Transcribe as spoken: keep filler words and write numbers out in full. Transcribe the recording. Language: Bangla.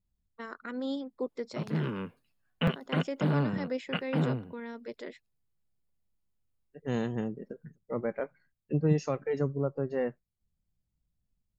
আ আমি করতে চাই না। আ তার চাইতে মনে হয় বেসরকারি জব করা বেটার। হ্যাঁ হ্যাঁ, যেটা বেটার। কিন্তু এই সরকারি জব গুলাতে যে